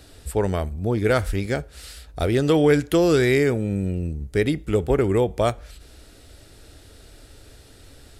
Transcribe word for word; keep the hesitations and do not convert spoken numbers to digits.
forma muy gráfica, habiendo vuelto de un periplo por Europa